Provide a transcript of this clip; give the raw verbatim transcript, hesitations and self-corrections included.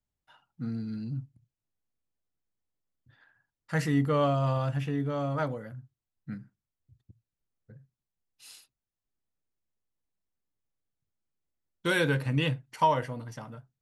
嗯，他是一个他是一个外国人。嗯，对对对，肯定超耳熟能详的。